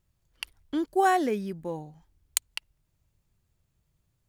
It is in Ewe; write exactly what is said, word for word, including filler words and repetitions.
Ŋkua le yibɔ.